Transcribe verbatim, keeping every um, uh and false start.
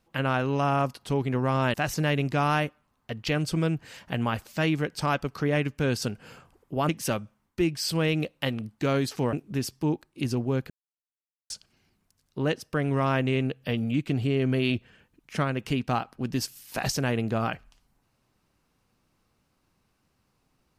and I loved talking to Ryan. Fascinating guy, a gentleman, and my favorite type of creative person. One takes a big swing and goes for it. This book is a work of art. Let's bring Ryan in, and you can hear me trying to keep up with this fascinating guy.